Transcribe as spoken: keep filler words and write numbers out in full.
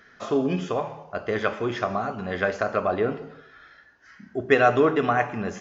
Sou um só, até já foi chamado, né, já está trabalhando. Operador de máquinas